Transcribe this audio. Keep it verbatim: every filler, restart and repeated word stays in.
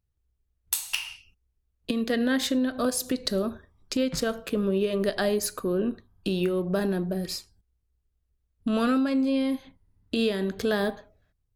International Hospital tye cok ki Muyinga High School i yo Barnabas. Munu ma nyinge Ian Clark